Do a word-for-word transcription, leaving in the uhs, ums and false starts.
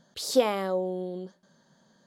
piewn